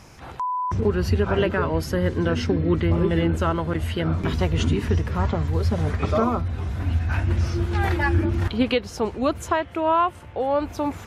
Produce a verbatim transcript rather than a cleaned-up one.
Oh, das sieht aber lecker aus, da hinten das Schoko-Ding mit den Sahnehäufchen. Ach, der gestiefelte Kater, wo ist er denn? Ach, da. Hier geht es zum Urzeittdorf und zum